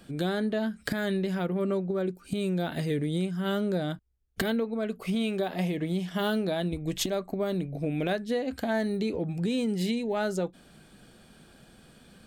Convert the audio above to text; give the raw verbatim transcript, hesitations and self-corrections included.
Uganda kandi hariho n'ogu barikuhinga aheeru y'eihanga kandi ogu barikuhinga aheeru y'eihanga nigukira kuba niguhumura gye kandi obwingi waaza